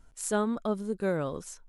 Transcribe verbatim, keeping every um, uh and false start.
Some of the girls